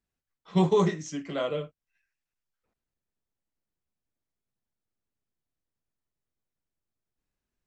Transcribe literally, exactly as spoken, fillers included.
Uy, sí, claro.